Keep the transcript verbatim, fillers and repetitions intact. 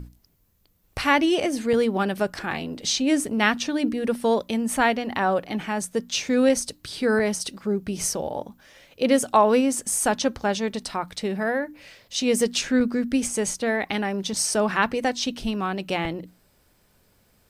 Patty is really one of a kind. She is naturally beautiful inside and out and has the truest, purest groupie soul. It is always such a pleasure to talk to her. She is a true groupie sister, and I'm just so happy that she came on again